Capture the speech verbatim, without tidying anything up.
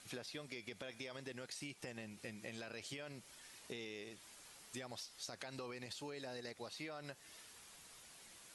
inflación que, que prácticamente no existen en, en, en la región, eh, digamos, sacando Venezuela de la ecuación.